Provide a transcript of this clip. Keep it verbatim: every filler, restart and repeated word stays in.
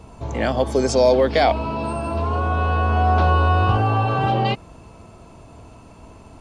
you know, hopefully this will all work out.